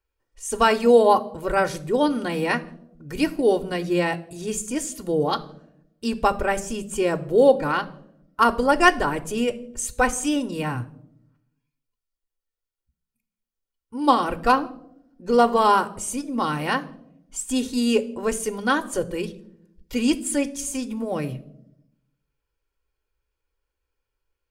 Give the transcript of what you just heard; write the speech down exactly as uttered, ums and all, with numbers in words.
свое врожденное греховное естество и попросите Бога о благодати спасения. Марка, глава седьмая, стихи восемнадцатый, тридцать семь.